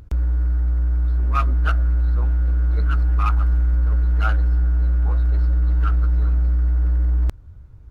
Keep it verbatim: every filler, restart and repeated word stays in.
Su hábitat son en tierras bajas tropicales, en bosques y plantaciones.